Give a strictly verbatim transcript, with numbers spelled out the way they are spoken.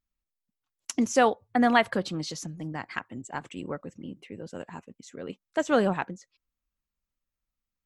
And so, and then life coaching is just something that happens after you work with me through those other avenues, really. That's really how it happens.